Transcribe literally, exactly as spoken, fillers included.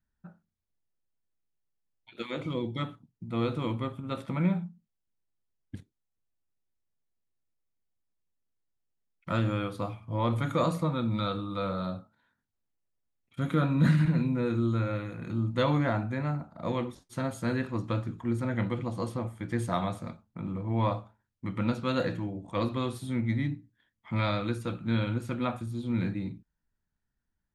الدوريات الأوروبية الدوريات الأوروبية بتبدأ في تمانية؟ أيوه أيوه صح. هو الفكرة أصلا إن ال الفكرة إن إن ال- الدوري عندنا أول سنة السنة دي يخلص بدري. كل سنة كان بيخلص أصلا في تسعة مثلا، اللي هو بيبقى الناس بدأت وخلاص بدأوا السيزون الجديد. إحنا لسه بن- لسه بنلعب في السيزون القديم.